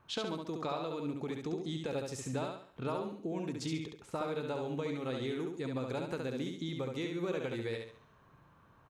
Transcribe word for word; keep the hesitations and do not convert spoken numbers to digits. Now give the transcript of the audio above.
ಶ ಮತ್ತು ಕಾಲವನ್ನು ಕುರಿತು ಈತ ರಚಿಸಿದ ರೌನ್ ಓಂಡ್ ಜೀಟ್ ಸಾವಿರದ ಒಂಬೈನೂರ ಏಳು ಎಂಬ ಗ್ರಂಥದಲ್ಲಿ ಈ ಬಗ್ಗೆ ವಿವರಗಳಿವೆ.